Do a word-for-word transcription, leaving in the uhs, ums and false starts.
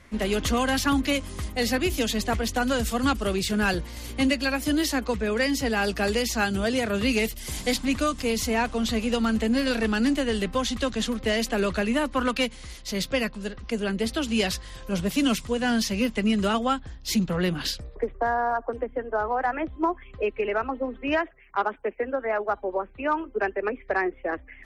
treinta y ocho horas, aunque el servicio se está prestando de forma provisional. En declaraciones a COPE Ourense, la alcaldesa Noelia Rodríguez explicó que se ha conseguido mantener el remanente del depósito que surte a esta localidad, por lo que se espera que durante estos días los vecinos puedan seguir teniendo agua sin problemas. Que está acontecendo agora mesmo é que levamos dous días abastecendo de auga a poboación durante máis franxas.